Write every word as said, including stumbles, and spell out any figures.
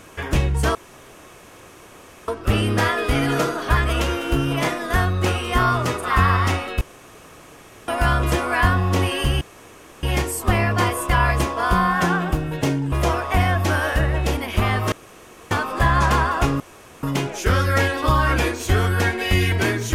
So be my little honey and love me all the time. Arms around me and swear by stars above, forever in a heaven of love. Sugar